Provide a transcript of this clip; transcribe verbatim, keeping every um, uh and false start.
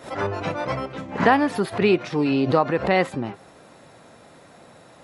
Danas uz priču i dobre pesme